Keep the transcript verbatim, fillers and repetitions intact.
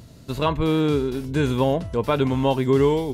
Ce serait un peu décevant. Il n'y aura pas de moment rigolo.